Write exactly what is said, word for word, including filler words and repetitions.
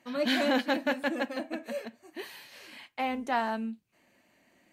Oh my gosh. And um,